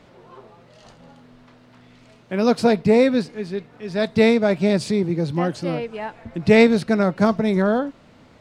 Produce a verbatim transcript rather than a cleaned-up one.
And it looks like Dave is, is it, is that Dave? I can't see because Mark's not. Dave, yeah. And Dave is going to accompany her?